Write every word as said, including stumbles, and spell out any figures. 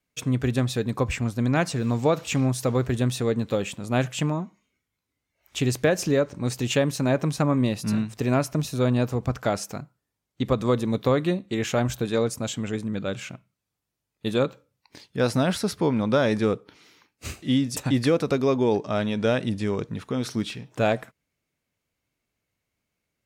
не придем сегодня к общему знаменателю, но вот к чему с тобой придем сегодня точно. Знаешь, к чему? Через пять лет мы встречаемся на этом самом месте, mm. в тринадцатом сезоне этого подкаста, и подводим итоги, и решаем, что делать с нашими жизнями дальше. Идет? Я знаешь, что вспомнил? Да, идет. И, идет — это глагол, а не да, идиот. Ни в коем случае. Так.